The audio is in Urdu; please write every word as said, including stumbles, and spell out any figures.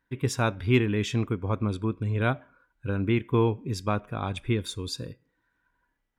کے ساتھ بھی ریلیشن کوئی بہت مضبوط نہیں رہا۔ رنبیر کو اس بات کا آج بھی افسوس ہے۔